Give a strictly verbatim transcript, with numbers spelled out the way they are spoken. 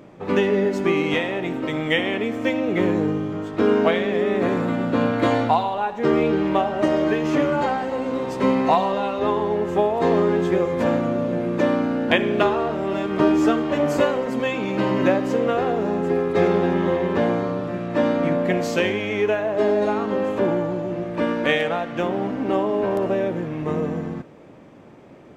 This be anything, anything else, when all I dream of is your eyes, all I long for is your touch, and darling, when something tells me that's enough, you can say that I'm a fool, and I don't know very much.